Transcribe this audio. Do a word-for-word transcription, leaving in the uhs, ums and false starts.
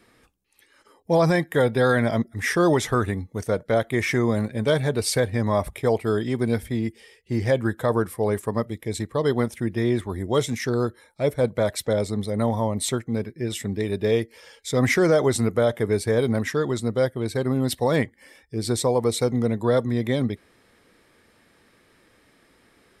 Well, I think uh, Darren, I'm, I'm sure, was hurting with that back issue, and, and that had to set him off kilter, even if he, he had recovered fully from it, because he probably went through days where he wasn't sure. I've had back spasms. I know how uncertain it is from day to day. So I'm sure that was in the back of his head, and I'm sure it was in the back of his head when he was playing. Is this all of a sudden going to grab me again?